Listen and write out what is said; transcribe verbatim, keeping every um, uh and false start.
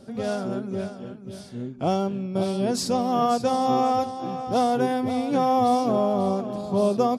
همه سادات داره میاد خدا